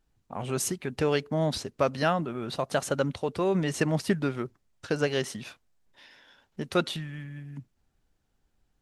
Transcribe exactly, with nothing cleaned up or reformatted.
Alors je sais que théoriquement c'est pas bien de sortir sa dame trop tôt, mais c'est mon style de jeu, très agressif. Et toi tu...